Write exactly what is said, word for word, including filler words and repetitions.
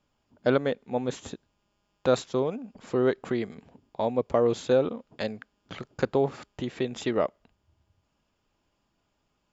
Elomet Mometasone Furoate Cream Omeprazole and Ketotifen Syrup